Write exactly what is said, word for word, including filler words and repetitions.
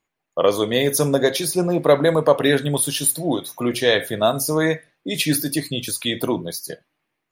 Разумеется, многочисленные проблемы по-прежнему существуют, включая финансовые и чисто технические трудности.